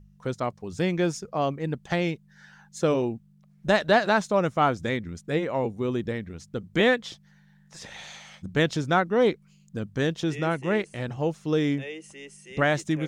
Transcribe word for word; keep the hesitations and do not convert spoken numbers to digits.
Kristaps Porzingis um, in the paint. So that that that starting five is dangerous. They are really dangerous. The bench, the bench is not great. The bench is this not great, is, and hopefully Brad Stevens